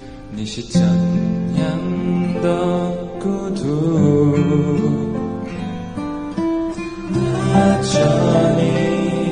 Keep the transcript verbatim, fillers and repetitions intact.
你是怎样的孤独，拿着你